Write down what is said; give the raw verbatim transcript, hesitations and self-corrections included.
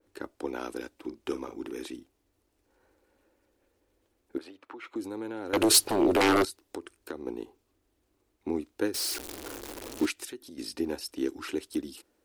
Ka po návratu doma u dveří. Vzít pušku znamená radostnou událost pod kamny. Můj pes, už třetí z dynastie ušlechtilých,